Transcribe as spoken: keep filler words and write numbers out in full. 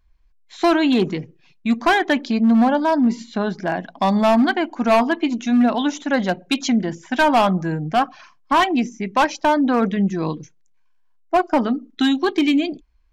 Soru yedi. Yukarıdaki numaralanmış sözler anlamlı ve kurallı bir cümle oluşturacak biçimde sıralandığında hangisi baştan dördüncü olur? Bakalım, duygu dilinin